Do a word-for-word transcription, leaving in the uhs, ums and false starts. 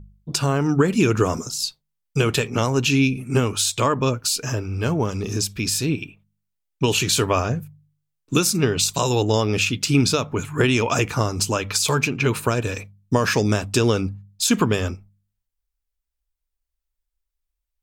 Old-time radio dramas. No technology, no Starbucks, and no one is P C. Will she survive? Listeners follow along as she teams up with radio icons like Sergeant Joe Friday, Marshal Matt Dillon, Superman,